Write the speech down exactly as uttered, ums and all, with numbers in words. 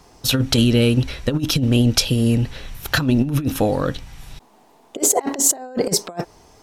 or dating that we can maintain coming moving forward. This episode is brought